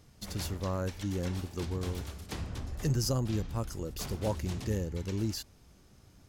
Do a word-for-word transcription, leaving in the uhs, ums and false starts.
to survive the end of the world. In the zombie apocalypse, the Walking Dead are the least